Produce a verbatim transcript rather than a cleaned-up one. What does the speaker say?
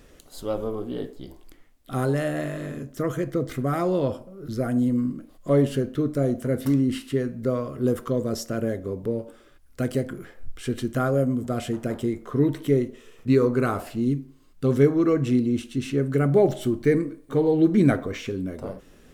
Sława wieki. Ale trochę to trwało, zanim ojcze tutaj trafiliście do Lewkowa Starego, bo tak jak przeczytałem w waszej takiej krótkiej biografii, to wy urodziliście się w Grabowcu, tym koło Lubina Kościelnego. Tak.